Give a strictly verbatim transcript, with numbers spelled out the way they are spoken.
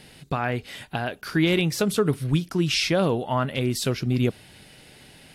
by uh, creating some sort of weekly show on a social media